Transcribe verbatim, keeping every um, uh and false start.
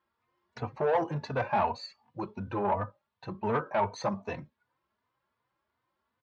To fall into the house with the door, to blurt out something.